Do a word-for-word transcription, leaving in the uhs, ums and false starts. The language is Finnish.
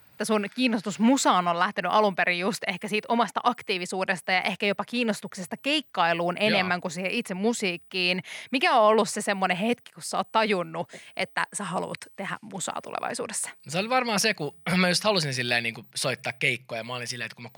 Sun kiinnostus musaan on lähtenyt alun perin just ehkä siitä omasta aktiivisuudesta ja ehkä jopa kiinnostuksesta keikkailuun enemmän Joo. kuin siihen itse musiikkiin. Mikä on ollut se semmoinen hetki, kun sä oot tajunnut, että sä haluat tehdä musaa tulevaisuudessa? Se oli varmaan se, kun mä just halusin silleen niin kuin soittaa keikkoja. Mä olin silleen, että kun mä